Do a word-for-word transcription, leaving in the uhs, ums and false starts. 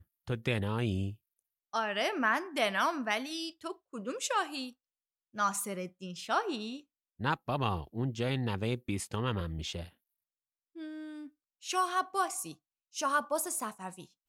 تو دنایی؟ آره من دنام، ولی تو کدوم شاهی؟ ناصرالدین شاهی؟ نه بابا، اون جای نوه بیستم من میشه. شاه عباسی، شاه عباس صفوی.